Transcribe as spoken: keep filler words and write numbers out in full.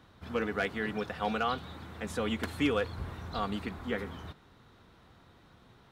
literally right here, even with the helmet on, and so you could feel it. Um, you could, yeah.